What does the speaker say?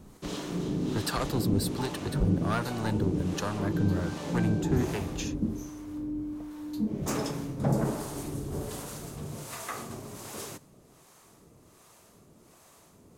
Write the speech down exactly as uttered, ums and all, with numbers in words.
The titles were split between Ivan Lendl and John McEnroe, winning two each.